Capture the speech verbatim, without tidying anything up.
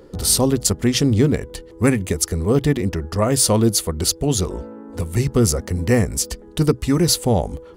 the solid separation unit, where it gets converted into dry solids for disposal. The vapors are condensed to the purest form